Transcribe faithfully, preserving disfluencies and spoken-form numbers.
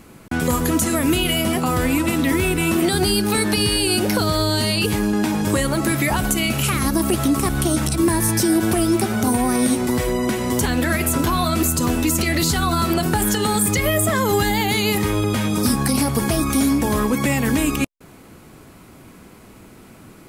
Welcome to our meeting. Are you into reading? No need for being coy. We'll improve your uptake. Have a freaking cupcake and must you bring a boy. Time to write some poems. Don't be scared to show them. The festival stays away. You could help with baking or with banner making.